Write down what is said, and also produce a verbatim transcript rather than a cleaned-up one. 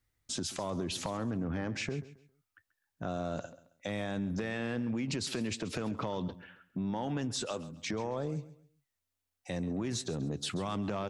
his father's farm in New Hampshire. Uh, and then we just finished a film called Moments of Joy and Wisdom. It's Ram Dass